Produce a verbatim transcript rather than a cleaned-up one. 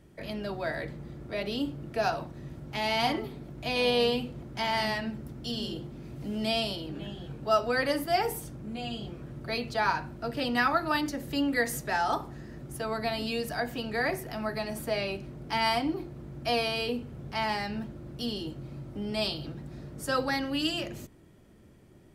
in the word. Ready? Go. N A M E. Name. Name. What word is this? Name. Great job. Okay, now we're going to finger spell. So we're going to use our fingers and we're going to say N A M E. Name. So when we